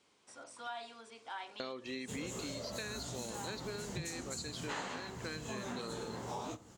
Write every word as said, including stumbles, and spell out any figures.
So, so I use it, I mean... L G B T stands for lesbian, gay, bisexual, and transgender.